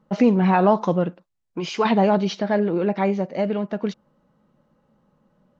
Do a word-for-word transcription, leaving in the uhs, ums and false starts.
فين ما هي علاقة برضه. مش واحد هيقعد يشتغل ويقول لك عايزة اتقابل وانت كل